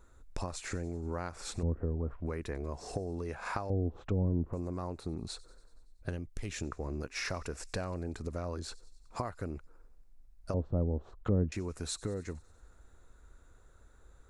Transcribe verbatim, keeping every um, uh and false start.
posturing wrath snorter with waiting, a holy howl storm from the mountains, an impatient one that shouteth down into the valleys, Hearken, else I will scourge you with the scourge of